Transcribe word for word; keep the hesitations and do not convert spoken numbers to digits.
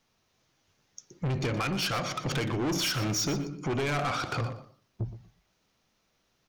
Mit der Mannschaft auf der Großschanze wurde er Achter.